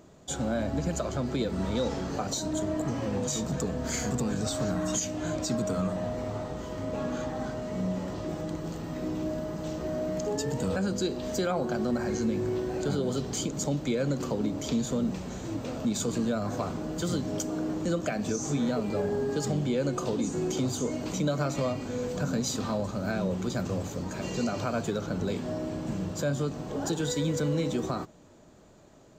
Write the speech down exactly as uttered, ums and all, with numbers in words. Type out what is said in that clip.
纯爱那天早上不也没有把持住？我都不懂，不懂你在说哪题，记不得了，记不得。但是最最让我感动的还是那个，就是我是听从别人的口里听说你说出这样的话，就是那种感觉不一样，你知道吗？就从别人的口里听说听到他说他很喜欢我，很爱我，不想跟我分开，就哪怕他觉得很累。嗯，虽然说这就是印证那句话。